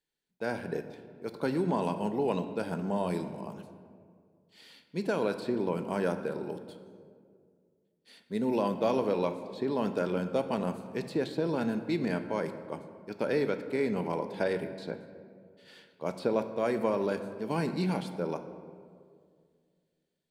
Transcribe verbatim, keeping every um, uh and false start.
Tähdet, jotka Jumala on luonut tähän maailmaan. Mitä olet silloin ajatellut? Minulla on talvella silloin tällöin tapana etsiä sellainen pimeä paikka, jota eivät keinovalot häiritse. Katsella taivaalle ja vain ihastella